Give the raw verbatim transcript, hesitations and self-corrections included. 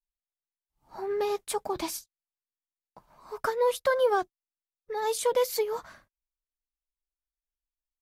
本命チョコです。他の人には内緒ですよ。